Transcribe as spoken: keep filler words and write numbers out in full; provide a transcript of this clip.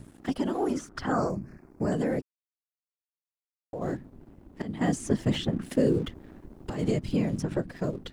I can always tell whether it's poor and has sufficient food by the appearance of her coat.